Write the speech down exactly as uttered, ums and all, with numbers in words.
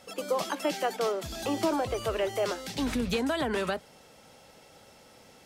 Afecta a todos. Infórmate sobre el tema. Incluyendo la nueva